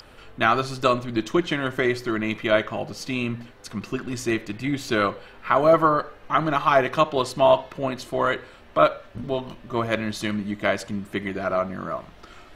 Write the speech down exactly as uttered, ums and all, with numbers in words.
Now this is done through the Twitch interface through an A P I call to Steam. It's completely safe to do so. However, I'm going to hide a couple of small points for it, but we'll go ahead and assume that you guys can figure that out on your own.